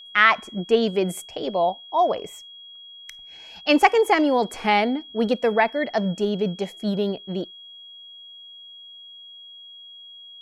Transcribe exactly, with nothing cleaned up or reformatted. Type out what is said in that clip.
at David's table always. In Second Samuel ten, we get the record of David defeating the